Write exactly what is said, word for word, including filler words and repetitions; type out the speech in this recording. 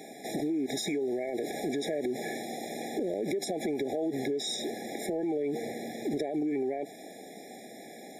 glue to seal around it. I just had to uh, get something to hold this firmly without moving around.